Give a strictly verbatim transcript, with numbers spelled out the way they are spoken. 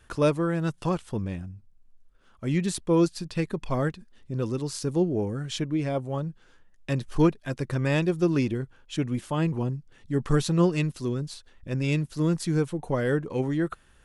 clever and a thoughtful man. Are you disposed to take a part in a little civil war, should we have one, and put at the command of the leader, should we find one, your personal influence and the influence you have acquired over your